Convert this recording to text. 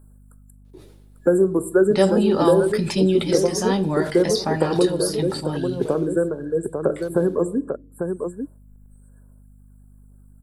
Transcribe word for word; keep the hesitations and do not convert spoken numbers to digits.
W O continued his design work as Farnato's employee.